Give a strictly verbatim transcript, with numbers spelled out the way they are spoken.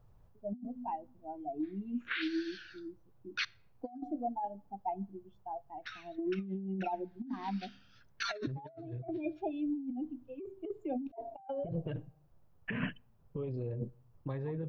Então, meu pai, eu falei, olha, isso, isso, isso aqui. Quando chegou na hora do papai entrevistar o cara, cara, eu não lembrava de nada. Aí eu falei na internet aí, menina, fiquei esqueceu minha tela. Pois é, mas ainda